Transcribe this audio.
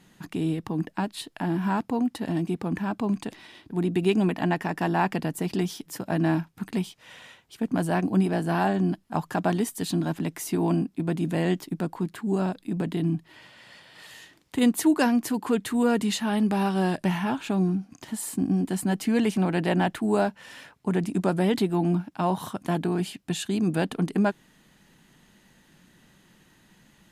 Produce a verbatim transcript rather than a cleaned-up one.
G. H. G. H. wo die Begegnung mit einer Kakerlake tatsächlich zu einer wirklich, ich würde mal sagen, universalen, auch kabbalistischen Reflexion über die Welt, über Kultur, über den, den Zugang zu Kultur, die scheinbare Beherrschung des, des Natürlichen oder der Natur oder die Überwältigung auch dadurch beschrieben wird und immer